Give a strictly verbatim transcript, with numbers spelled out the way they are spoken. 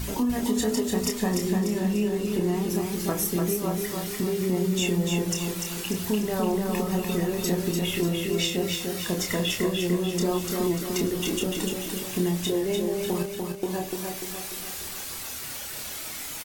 Kuna chochote katika lilio hili kinaweza kufasiriwa kivile nchi kikundi au mtu hakiweza kujishughulisha katika shughuli yoyote au kufanya kitendo chochote kinacholenga